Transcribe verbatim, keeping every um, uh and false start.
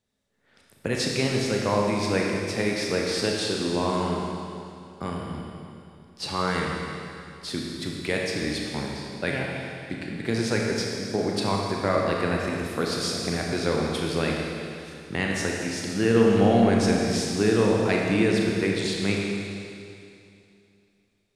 But it's again, it's like all these, like it takes like such a long um, time to to get to these points, like yeah. bec- because it's like that's what we talked about, like in I think the first or second episode, which was like, man, it's like these little moments and these little ideas, but they just make